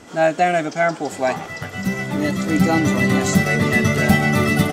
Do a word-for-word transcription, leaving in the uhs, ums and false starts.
No, down over Perranporth way. We had three guns on it yesterday. We had uh,